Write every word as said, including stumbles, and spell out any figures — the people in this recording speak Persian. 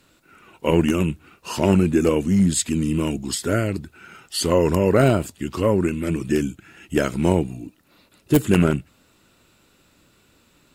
آریان خان دلاویز که نیما گسترد، سالها رفت که کار من و دل یغما بود. طفل من